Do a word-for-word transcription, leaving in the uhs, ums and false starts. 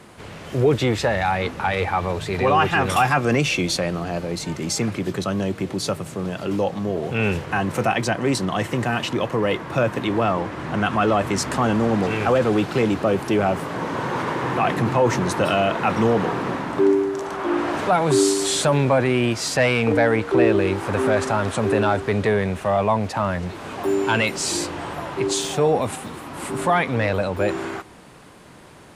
Would you say I, I have O C D? Well, I have, I have an issue saying I have O C D simply because I know people suffer from it a lot more. Mm. And for that exact reason, I think I actually operate perfectly well and that my life is kind of normal. Mm. However, we clearly both do have like compulsions that are abnormal. That was somebody saying very clearly for the first time something I've been doing for a long time. And it's, it's sort of frightened me a little bit.